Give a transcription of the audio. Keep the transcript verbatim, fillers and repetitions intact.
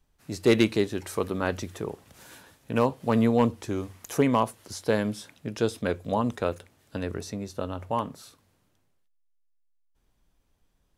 is dedicated for the magic tool. You know, when you want to trim off the stems, you just make one cut and everything is done at once.